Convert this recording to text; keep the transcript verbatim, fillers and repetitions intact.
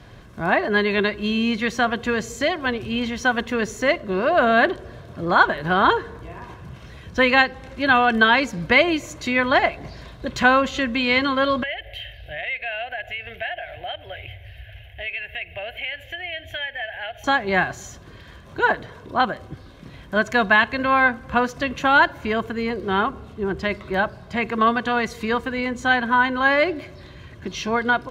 All right, and then you're gonna ease yourself into a sit. When you ease yourself into a sit, good. I love it, huh? Yeah. So you got, you know, a nice base to your leg. The toes should be in a little bit. There you go, that's even better, lovely. And you're gonna take both hands to the inside, that outside, yes. Good, love it. Now let's go back into our posting trot. Feel for the, no, you wanna take, yep, take a moment to always feel for the inside hind leg. Could shorten up